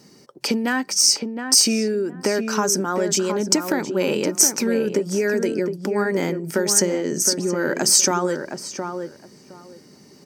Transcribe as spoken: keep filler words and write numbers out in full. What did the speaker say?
connect, connect to their to cosmology their in a different way. A different it's through way. the year it's that you're born in versus, versus your astrology. Astrolo-